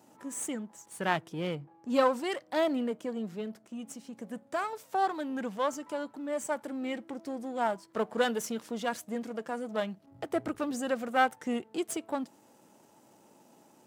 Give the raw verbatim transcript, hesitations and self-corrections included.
que sente. Será que é? E ao ver Annie naquele evento, Kitty fica de tal forma nervosa que ela começa a tremer por todo o lado, procurando assim refugiar-se dentro da casa de banho. Até porque vamos dizer a verdade que Itzy, quando